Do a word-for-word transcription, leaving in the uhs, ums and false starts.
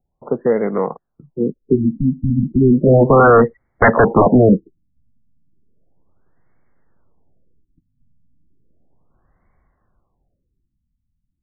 Qué chévere, no. Sí, sí, sí, sí, sí, un poco de, de acoplamiento.